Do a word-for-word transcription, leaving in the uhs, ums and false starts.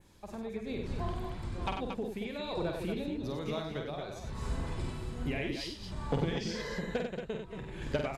Was haben wir gesehen? Apropos Fehler oder Fehlen? Sollen wir sagen, wer da ist? Ja, ich. Und ich. Da war